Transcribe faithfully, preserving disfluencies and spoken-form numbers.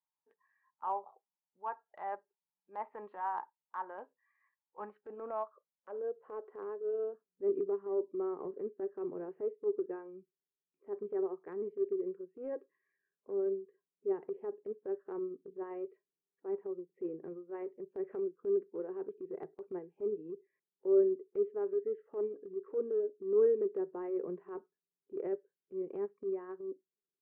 auch WhatsApp, Messenger, alles. Und ich bin nur noch alle paar Tage, wenn überhaupt, mal auf Instagram oder Facebook gegangen. Das hat mich aber auch gar nicht wirklich interessiert. Und ja, ich habe Instagram seit zweitausendzehn, also seit Instagram gegründet wurde, habe ich diese App auf meinem Handy. Und ich war wirklich von Sekunde null mit dabei und habe die App in den ersten Jahren